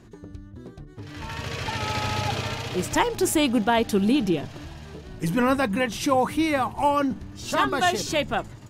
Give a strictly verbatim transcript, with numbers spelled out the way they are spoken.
It's time to say goodbye to Lydia. It's been another great show here on Shamba Shape Up.